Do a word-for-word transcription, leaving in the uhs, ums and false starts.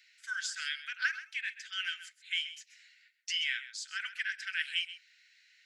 first time, but I don't get a ton of hate D Ms. I don't get a ton of hate